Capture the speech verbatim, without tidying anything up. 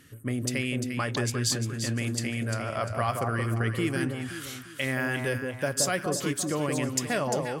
maintain my business and, and maintain a, a profit or even break even. And that cycle keeps going until